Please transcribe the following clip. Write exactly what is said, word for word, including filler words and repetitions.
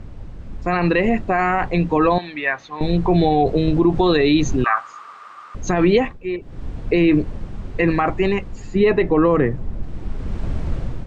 San Andrés está en Colombia, son como un grupo de islas. ¿Sabías que eh, el mar tiene siete colores?